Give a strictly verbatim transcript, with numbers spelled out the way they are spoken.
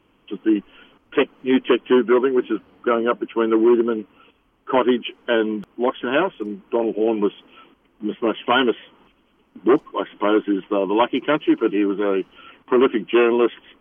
to the tech, new Tech two building, which is going up between the Wiedemann Cottage and Loxton House. And Donald Horne was his most famous book, I suppose, is uh, The Lucky Country, but he was a prolific journalist,